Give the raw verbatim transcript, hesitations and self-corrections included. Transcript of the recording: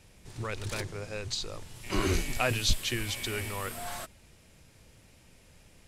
right in the back of the head, so I just choose to ignore it.